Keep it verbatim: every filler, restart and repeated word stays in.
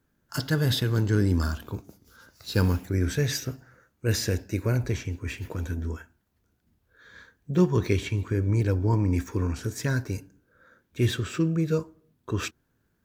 Attraverso il Vangelo di Marco. Siamo al capitolo sesto, versetti quarantacinque e cinquantadue. Dopo che cinquemila uomini furono saziati, Gesù subito